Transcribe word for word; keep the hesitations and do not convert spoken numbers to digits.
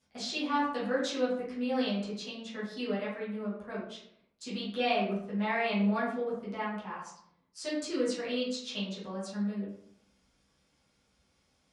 As she hath the virtue of the chameleon to change her hue at every new approach, to be gay with the merry and mournful with the downcast, so too is her age changeable as her mood.